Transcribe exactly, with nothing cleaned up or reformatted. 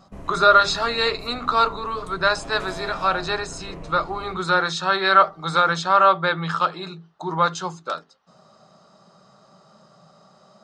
گزارش‌های این کارگروه به دست وزیر خارجه رسید و او این گزارش‌ها را به میخائیل گورباچوف داد.